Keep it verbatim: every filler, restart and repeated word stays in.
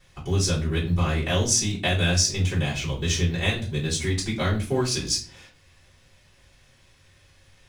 is underwritten by L C M S International Mission and Ministry to the Armed Forces.